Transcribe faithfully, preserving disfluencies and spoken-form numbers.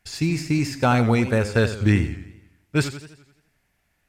C C Skywave S S B. This